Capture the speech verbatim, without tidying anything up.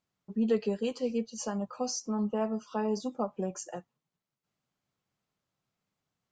Für mobile Geräte gibt es eine kosten- und werbefreie Superflix-App.